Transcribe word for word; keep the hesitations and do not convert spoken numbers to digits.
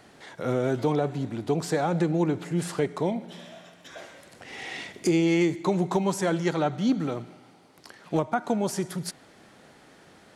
euh, dans la Bible. Donc c'est un des mots les plus fréquents. Et quand vous commencez à lire la Bible, on ne va pas commencer tout de suite